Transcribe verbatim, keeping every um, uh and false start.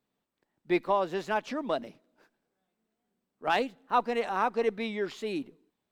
Because it's not your money. Right? How can it, how could it be your seed?